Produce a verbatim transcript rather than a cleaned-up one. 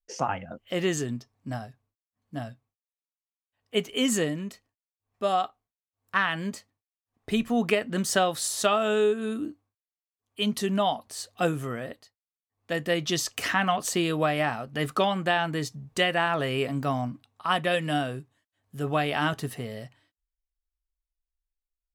science. It isn't. No, no, it isn't. But and people get themselves so into knots over it that they just cannot see a way out. They've gone down this dead alley and gone, I don't know the way out of here.